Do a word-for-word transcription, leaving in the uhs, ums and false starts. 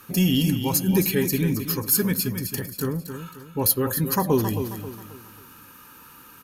D was indicating the proximity detector was working properly.